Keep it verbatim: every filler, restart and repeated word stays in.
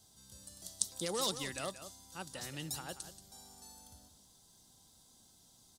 Yeah, we're all geared up. I've diamond hat.